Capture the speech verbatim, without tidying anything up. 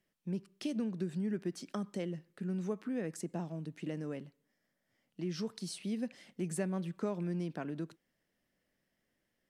Mais qu'est donc devenu le petit Untel que l'on ne voit plus avec ses parents depuis la Noël ? Les jours qui suivent, l'examen du corps mené par le docteur